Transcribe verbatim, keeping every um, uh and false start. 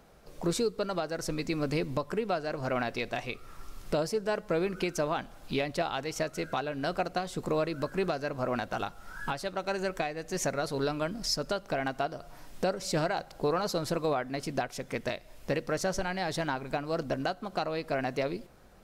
कृषी उत्पन्न बाजार समितीमध्ये बकरी बाजार भरवण्यात येत आहे। तहसीलदार प्रवीण के चव्हाण यांच्या आदेशाचे पालन न करता शुक्रवारी बकरी बाजार भरवण्यात आला। अशा प्रकारे जर कायद्याचे सर्रास उल्लंघन सतत करण्यात आलं तर शहरात कोरोना संसर्ग वाढण्याची दाट शक्यता आहे। तरी प्रशासनाने अशा नागरिकांवर दंडात्मक कारवाई करण्यात यावी।